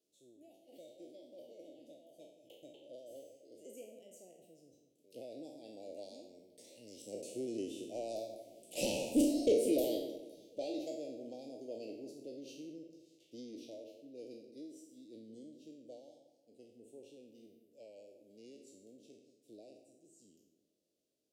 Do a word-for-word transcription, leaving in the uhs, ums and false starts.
Sie haben einen zweiten Versuch. Ja, noch einmal raten. Kann ich natürlich. Äh, vielleicht. Weil ich habe ja einen Roman auch über meine Großmutter geschrieben, die Schauspielerin ist, die in München war. Dann könnte ich mir vorstellen, die äh, Nähe zu München, vielleicht ist es sie.